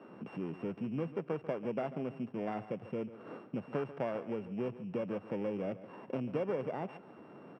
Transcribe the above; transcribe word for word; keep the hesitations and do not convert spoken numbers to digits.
see. So if you missed the first part, go back and listen to the last episode. The first part was with Deborah Fileta. And Deborah is actually